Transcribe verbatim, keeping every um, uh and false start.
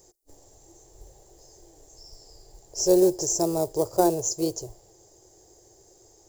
салют ты самая плохая на свете